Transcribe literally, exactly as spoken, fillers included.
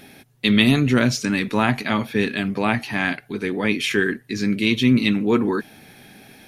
A man dressed in a black outfit and black hat with a white shirt is engaging in woodworking.